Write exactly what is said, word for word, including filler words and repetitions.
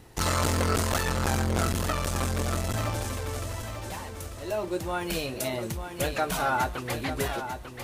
Hello, good morning and welcome sa ating video.